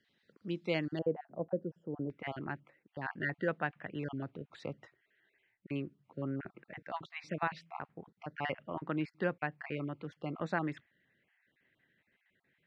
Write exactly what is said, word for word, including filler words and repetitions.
miten meidän opetussuunnitelmat ja nämä työpaikkailmoitukset, niin kun, että onko niissä vastaavuutta tai onko niissä työpaikkailmoitusten osaamis